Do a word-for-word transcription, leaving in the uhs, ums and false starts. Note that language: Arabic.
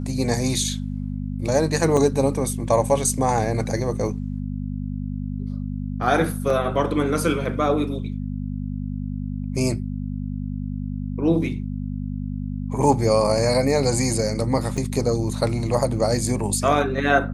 تيجي نعيش. الاغاني دي حلوه جدا، لو انت بس متعرفهاش اسمعها يعني هتعجبك قوي. عارف آه، برضو من الناس اللي بحبها قوي روبي. مين؟ روبي. روبي، اه، هي اغانيها لذيذه يعني، دمها خفيف كده وتخلي الواحد يبقى عايز يرقص اه، يعني. اللي هي